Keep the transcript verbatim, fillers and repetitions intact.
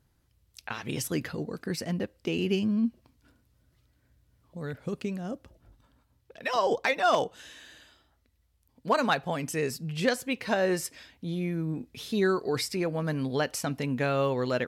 Obviously, coworkers end up dating or hooking up. No, I know. One of my points is just because you hear or see a woman let something go or let it